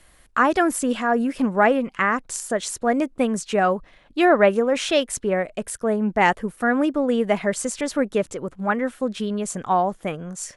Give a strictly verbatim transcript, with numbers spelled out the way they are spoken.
I don't see how you can write and act such splendid things, Joe. You're a regular Shakespeare, exclaimed Beth, who firmly believed that her sisters were gifted with wonderful genius in all things.